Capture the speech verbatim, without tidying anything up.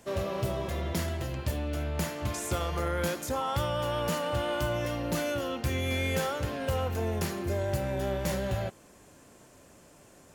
Summertime will be unloving there.